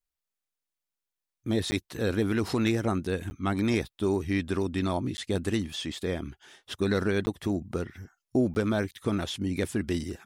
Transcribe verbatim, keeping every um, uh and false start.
Med sitt revolutionerande magneto-hydrodynamiska drivsystem skulle Röd oktober obemärkt kunna smyga förbi